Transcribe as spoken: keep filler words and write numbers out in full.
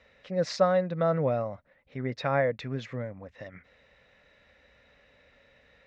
King assigned Manuel, he retired to his room with him.